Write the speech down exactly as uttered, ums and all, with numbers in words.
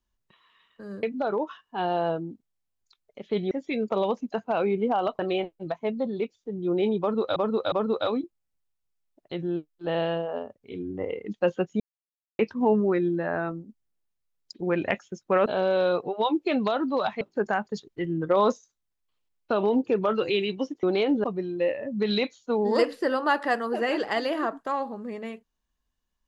مم. بحب اروح آم، في اليونان. تحسي ان طلباتي تافهه قوي ليها علاقه كمان. بحب اللبس اليوناني برضو برضو برضو قوي. ال- ال- الفساتين بتاعتهم وال والاكسسوارات. أه وممكن برضو احب بتاعت الراس. فممكن برضو يعني بصي اليونان زي بال... باللبس و... اللبس اللي هما كانوا زي الآلهة بتوعهم هناك.